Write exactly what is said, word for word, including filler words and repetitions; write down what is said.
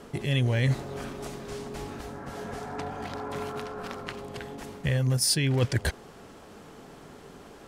anyway. And let's see what the